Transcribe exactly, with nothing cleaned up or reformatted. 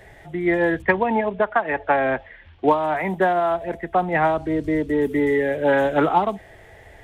بثواني أو دقائق، وعند ارتطامها بالأرض